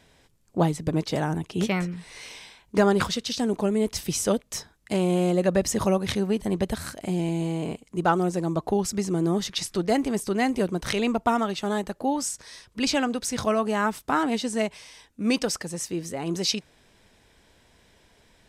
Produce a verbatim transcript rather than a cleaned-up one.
וואי, זה באמת שאלה ענקית. כן. גם אני חושבת שיש לנו כל מיני תפיסות אה, לגבי פסיכולוגיה חיובית. אני בטח, אה, דיברנו על זה גם בקורס בזמנו, שכשסטודנטים וסטודנטיות מתחילים בפעם הראשונה את הקורס, בלי שהם למדו פסיכולוגיה אף פעם, יש איזה מיתוס כזה סביב זה. האם זה שהיא